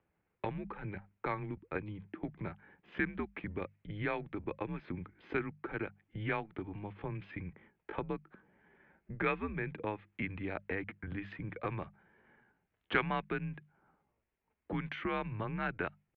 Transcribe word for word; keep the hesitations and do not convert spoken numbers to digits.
ꯑꯃꯨꯛ ꯍꯟꯅ ꯀꯥꯡꯂꯨꯞ ꯑꯅꯤ ꯊꯣꯛꯅ ꯁꯦꯝꯗꯣꯛꯈꯤꯕ ꯌꯥꯎꯗꯕ ꯑꯃꯁꯨꯡ ꯁꯔꯨꯛ ꯈꯔ ꯌꯥꯎꯗꯕ ꯃꯐꯝꯁꯤꯡ ꯊꯕꯛ ꯒꯚꯔꯟꯃꯦꯟꯠ ꯑꯣꯐ ꯏꯟꯗꯤꯌꯥ ꯑꯦꯛ ꯂꯤꯁꯤꯡ ꯑꯃ ꯆꯃꯥꯄꯟ ꯀꯨꯟꯊ꯭ꯔꯥ ꯃꯉꯥꯗ